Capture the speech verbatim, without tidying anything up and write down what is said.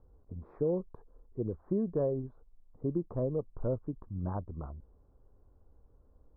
In short, in a few days he became a perfect madman.